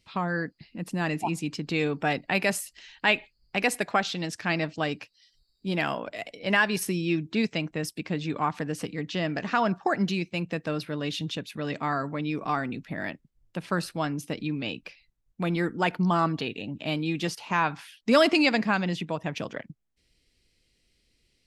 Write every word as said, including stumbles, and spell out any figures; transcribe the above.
part. It's not as easy to do, but I guess I, I guess the question is kind of like, you know, and obviously you do think this because you offer this at your gym, but how important do you think that those relationships really are when you are a new parent? The first ones that you make when you're like mom dating and you just have, the only thing you have in common is you both have children.